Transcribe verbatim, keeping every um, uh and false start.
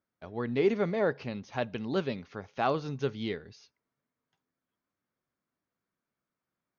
where Native Americans had been living for thousands of years.